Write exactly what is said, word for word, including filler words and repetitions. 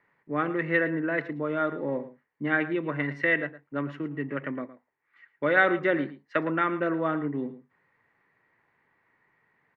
wandu hirani laaci boyaru o ñaagiimo hen seeɗa ngam sudde dote makko. Boyaru jali sabu namdal wandu ndu.